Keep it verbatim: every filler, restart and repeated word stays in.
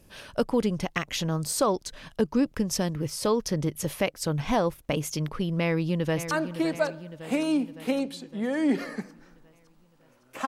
According to Action on Salt, a group concerned with salt and its effects on health based in Queen Mary University. And keep it, he keeps you.